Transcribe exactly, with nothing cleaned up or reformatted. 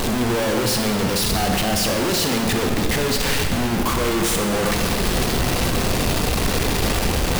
you are listening to this podcast are listening to it because you crave for more.